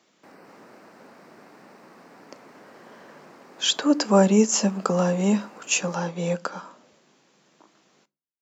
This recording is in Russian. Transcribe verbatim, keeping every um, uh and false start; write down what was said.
что творится в голове у человека